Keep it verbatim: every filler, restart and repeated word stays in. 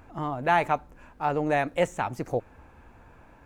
อ๋อได้ครับโรงแรม เอส สามสิบหก